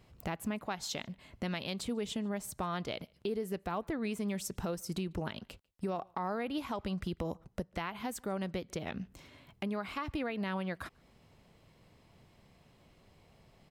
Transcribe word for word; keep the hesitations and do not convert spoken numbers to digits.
That's my question. Then my intuition responded, it is about the reason you're supposed to do blank. You are already helping people, but that has grown a bit dim. And you're happy right now in your